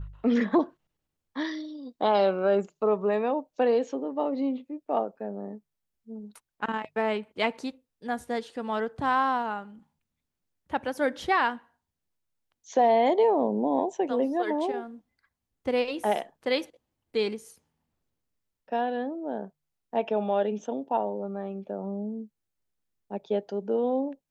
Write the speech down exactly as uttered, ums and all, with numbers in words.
É, mas o problema é o preço do baldinho de pipoca, né? Hum. Ai, velho. E aqui na cidade que eu moro tá. Tá pra sortear. Sério? Nossa, que Estão legal. sorteando. Três. É, Três deles. caramba. É que eu moro em São Paulo, né? Então, aqui é tudo